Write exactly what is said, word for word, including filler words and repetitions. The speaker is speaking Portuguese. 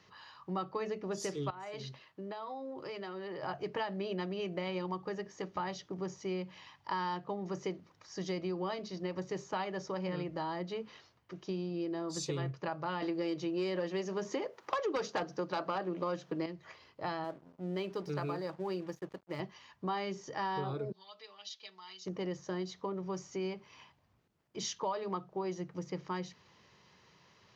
uma coisa que você sim, faz, sim. não, não e para mim, na minha ideia, é uma coisa que você faz que você, ah, como você sugeriu antes, né, você sai da sua realidade, hum. porque não, você sim. vai para o trabalho, ganha dinheiro, às vezes você pode gostar do teu trabalho, lógico, né, ah, nem todo uhum. trabalho é ruim, você, né, mas ah, claro. o hobby eu acho que é mais interessante quando você escolhe uma coisa que você faz